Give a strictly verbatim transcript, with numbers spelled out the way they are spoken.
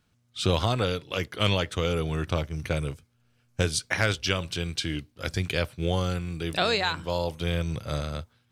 So Honda, like unlike Toyota, we were talking kind of has has jumped into I think F one. They've oh, been yeah. involved in. Uh,